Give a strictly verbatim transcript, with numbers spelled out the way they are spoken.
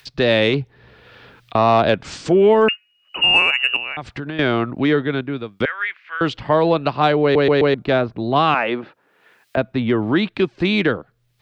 day uh, at four afternoon, we are going to do the very first Harland Highway podcast live at the Eureka Theater.